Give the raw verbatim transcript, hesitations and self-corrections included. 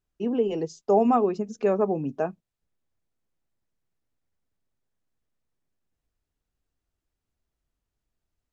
horrible y el estómago y sientes que vas a vomitar.